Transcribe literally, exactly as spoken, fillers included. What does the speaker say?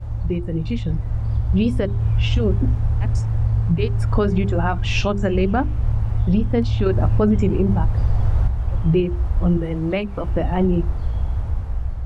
initiation. Research showed that dates caused you to have shorter labor. Research showed a positive impact of dates on the length of the early